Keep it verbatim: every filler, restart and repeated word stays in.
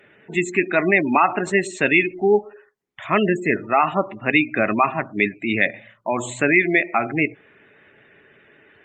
जिसके करने मात्र से शरीर को ठंड से राहत भरी गर्माहट मिलती है और शरीर में अग्नि